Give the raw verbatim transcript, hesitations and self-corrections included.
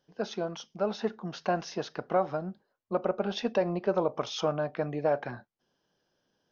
Citacions de les circumstàncies que proven la preparació tècnica de la persona candidata.